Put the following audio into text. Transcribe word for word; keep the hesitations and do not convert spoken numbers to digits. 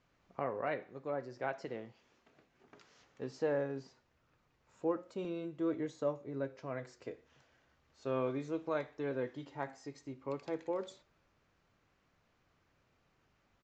Alright, look what I just got today. It says fourteen do-it-yourself electronics kit. So these look like they're the Geek Hack sixty prototype boards.